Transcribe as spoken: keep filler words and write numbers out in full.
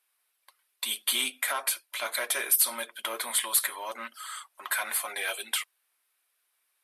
Die G-Cut-Plakette ist somit bedeutungslos geworden und kann von der Windrush